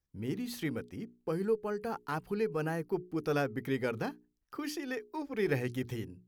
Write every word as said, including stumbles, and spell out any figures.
मेरी श्रीमती पहिलोपल्ट आफूले बनाएको पुतला बिक्री गर्दा खुसीले उफ्रिरहेकी थिइन्।